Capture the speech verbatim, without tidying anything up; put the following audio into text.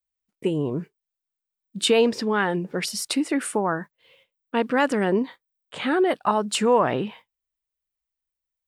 theme. James one, verses two through four. My brethren, count it all joy